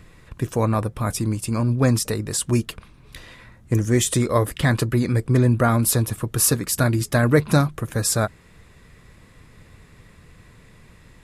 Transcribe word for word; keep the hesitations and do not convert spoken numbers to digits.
before another party meeting on Wednesday this week. University of Canterbury Macmillan Brown Centre for Pacific Studies Director, Professor